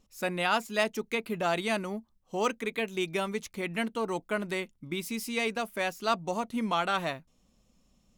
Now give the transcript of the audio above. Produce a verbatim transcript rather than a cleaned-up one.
ਸੰਨਿਆਸ ਲੈ ਚੁੱਕੇ ਖਿਡਾਰੀਆਂ ਨੂੰ ਹੋਰ ਕ੍ਰਿਕਟ ਲੀਗਾਂ ਵਿੱਚ ਖੇਡਣ ਤੋਂ ਰੋਕਣ ਦੇ ਬੀ ਸੀ ਸੀ ਆਈ ਦਾ ਫੈਸਲਾ ਬਹੁਤ ਹੀ ਮਾੜਾ ਹੈ।